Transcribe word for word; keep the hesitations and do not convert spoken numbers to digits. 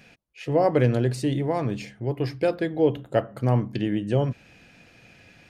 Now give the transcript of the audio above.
Швабрин Алексей Иваныч вот уж пятый год как к нам переведен.